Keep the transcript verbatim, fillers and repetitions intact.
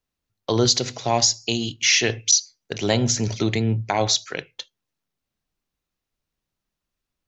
A list of Class A ships with lengths including bowsprit.